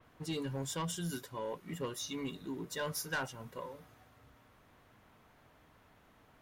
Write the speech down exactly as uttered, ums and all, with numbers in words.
近红烧狮子头、芋头西米露、姜丝大肠头